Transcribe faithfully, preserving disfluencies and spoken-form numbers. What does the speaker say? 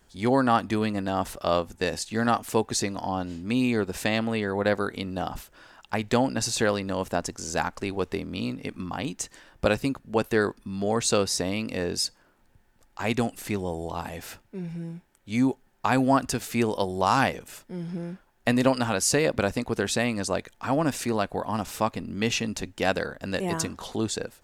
you're not doing enough of this. You're not focusing on me or the family or whatever enough. I don't necessarily know if that's exactly what they mean. It might, but I think what they're more so saying is, I don't feel alive. Mm-hmm. You, I want to feel alive. Mm-hmm. And they don't know how to say it, but I think what they're saying is like, I want to feel like we're on a fucking mission together and that yeah. it's inclusive.